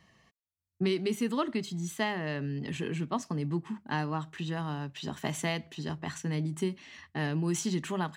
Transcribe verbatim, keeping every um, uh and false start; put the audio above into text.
Mais, mais c'est drôle que tu dis ça. Euh, je, je pense qu'on est beaucoup à avoir plusieurs, euh, plusieurs facettes, plusieurs personnalités. Euh, moi aussi, j'ai toujours l'impression